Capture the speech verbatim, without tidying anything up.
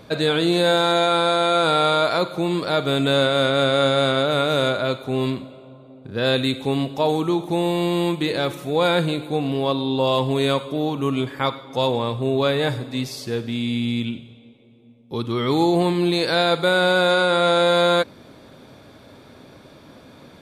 أدعياءكم أبناءكم ذلكم قولكم بأفواهكم والله يقول الحق وهو يهدي السبيل ادعوهم لآبائهم